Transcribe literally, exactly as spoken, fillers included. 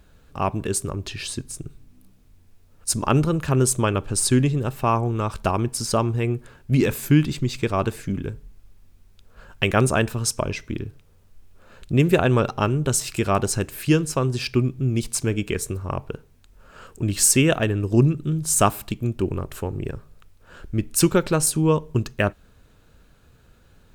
Abendessen am Tisch sitzen. Zum anderen kann es meiner persönlichen Erfahrung nach damit zusammenhängen, wie erfüllt ich mich gerade fühle. Ein ganz einfaches Beispiel. Nehmen wir einmal an, dass ich gerade seit vierundzwanzig Stunden nichts mehr gegessen habe. Und ich sehe einen runden, saftigen Donut vor mir. Mit Zuckerglasur und Erdbeeren.